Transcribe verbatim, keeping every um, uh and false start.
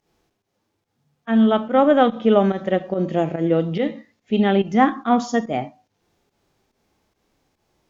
En la prova del quilòmetre contrarellotge finalitzà el setè.